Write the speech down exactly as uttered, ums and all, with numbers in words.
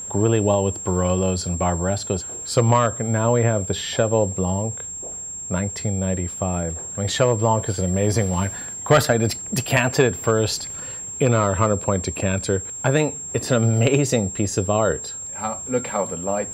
really well with Barolos and Barbarescos. So Mark, now we have the Cheval Blanc nineteen ninety-five. I mean, Cheval Blanc is an amazing wine. Of course, I dec decanted it first in our hundred point decanter. I think it's an amazing piece of art. How, look how the light